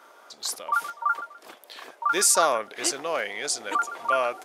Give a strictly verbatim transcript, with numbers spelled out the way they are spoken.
stuff. This sound is annoying, isn't it? But